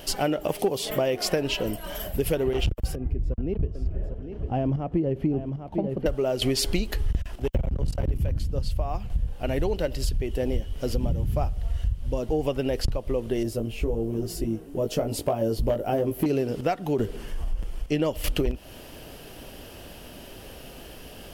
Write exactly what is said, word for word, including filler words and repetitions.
And of course, by extension, the Federation of Saint Kitts and Nevis. I am happy, I feel happy, comfortable as we speak. There are no side effects thus far, and I don't anticipate any, as a matter of fact. But over the next couple of days, I'm sure we'll see what transpires. But I am feeling that good enough to...